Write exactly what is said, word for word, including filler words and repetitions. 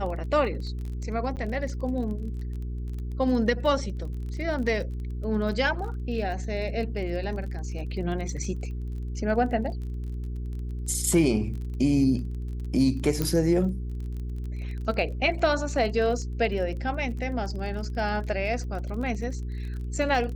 laboratorios. ¿Sí me hago entender? Es como un, como un depósito, ¿sí? Donde uno llama y hace el pedido de la mercancía que uno necesite. ¿Sí me hago entender? Sí, ¿y, y qué sucedió? Ok, entonces ellos periódicamente, más o menos cada tres, cuatro meses, hacen algo